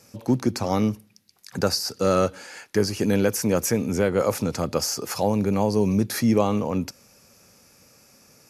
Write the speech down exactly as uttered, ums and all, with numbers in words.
gut getan, dass äh, der sich in den letzten Jahrzehnten sehr geöffnet hat, dass Frauen genauso mitfiebern und